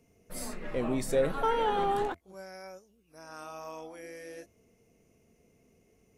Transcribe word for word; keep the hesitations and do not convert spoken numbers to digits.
And we say, ah. Well, now it's